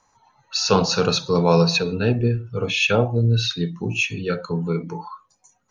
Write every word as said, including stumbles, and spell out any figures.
Сонце розпливалося в небі, розчавлене, сліпуче, як вибух.